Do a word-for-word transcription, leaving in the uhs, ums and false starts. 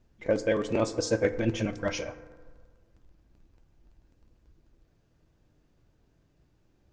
because there was no specific mention of Russia.